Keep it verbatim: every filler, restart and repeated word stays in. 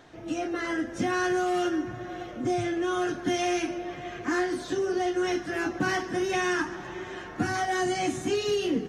que marcharon del norte al sur de nuestra patria para decir